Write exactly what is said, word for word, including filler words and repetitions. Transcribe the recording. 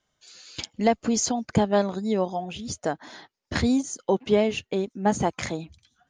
La puissante cavalerie orangiste, prise au piège, est massacrée.